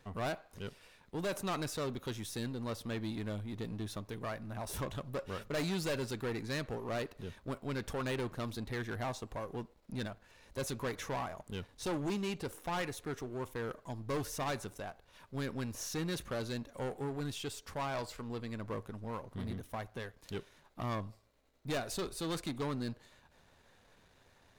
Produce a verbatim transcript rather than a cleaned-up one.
uh-huh. right? Yep. Well, that's not necessarily because you sinned, unless maybe, you know, you didn't do something right and the house fell down. But right. but I use that as a great example, right? Yeah. When, when a tornado comes and tears your house apart, well, you know, that's a great trial. Yeah. So we need to fight a spiritual warfare on both sides of that. When when sin is present, or, or when it's just trials from living in a broken world, we mm-hmm. need to fight there. Yep. Um, yeah. So so let's keep going then.